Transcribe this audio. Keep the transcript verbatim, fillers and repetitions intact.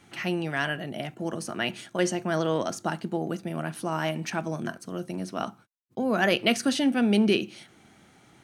hanging around at an airport or something. Always take my little spiky ball with me when I fly and travel and that sort of thing as well. Alrighty, next question from Mindy.